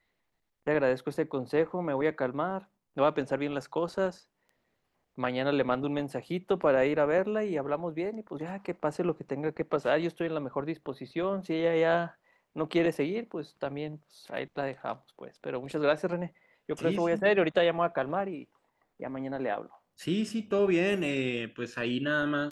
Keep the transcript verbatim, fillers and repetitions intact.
Te agradezco este consejo, me voy a calmar, voy a pensar bien las cosas. Mañana le mando un mensajito para ir a verla y hablamos bien y pues ya que pase lo que tenga que pasar. Yo estoy en la mejor disposición. Si ella ya no quiere seguir, pues también pues, ahí la dejamos, pues. Pero muchas gracias, René. Yo creo sí, que eso voy sí. a hacer y ahorita ya me voy a calmar y ya mañana le hablo. Sí, sí, todo bien. Eh, pues ahí nada más